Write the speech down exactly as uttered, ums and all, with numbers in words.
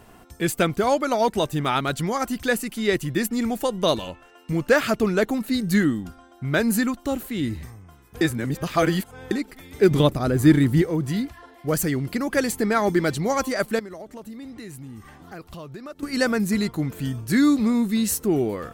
استمتعوا بالعطلة مع مجموعة كلاسيكيات ديزني المفضلة متاحة لكم في دو منزل الترفيه. إذا مثل حريف لك اضغط على زر في أو دي وسيمكنك الاستماع بمجموعة أفلام العطلة من ديزني القادمة إلى منزلكم في دو موفي ستور.